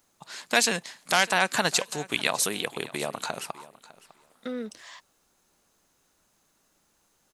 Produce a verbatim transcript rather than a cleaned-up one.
但是当然大家看的角度不一样，所以也会有不一样的看法。嗯。